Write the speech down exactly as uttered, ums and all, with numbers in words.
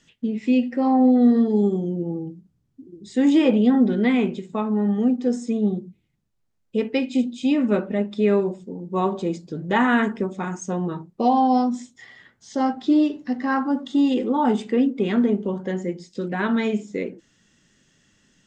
e ficam sugerindo, né, de forma muito assim repetitiva para que eu volte a estudar, que eu faça uma pós. Só que acaba que, lógico, eu entendo a importância de estudar, mas